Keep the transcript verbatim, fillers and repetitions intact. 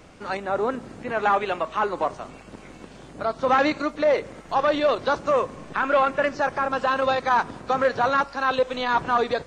ऐनहरू हुन्, तिनीहरूलाई अविलम्ब फाल्नुपर्छ। र स्वाभाविक रूपले अब यो जस्तो हाम्रो अन्तरिम सरकारमा जानुभएका कमरेड झलनाथ खनालले पनि आफ्ना अभिव्यक्ति